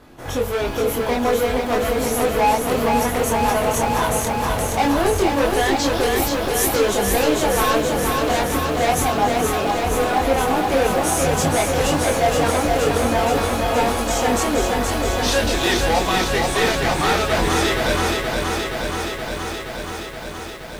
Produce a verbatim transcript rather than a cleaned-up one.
que vê que ele ficou homogêneo com a diversidade e vamos acrescentar essa massa. É muito importante que ele esteja bem gelado para que possa amadurecer e não virar manteiga. Se tiver quente, ele vai virar manteiga, não ponto de chantilly. Chantilly forma a terceira camada da receita.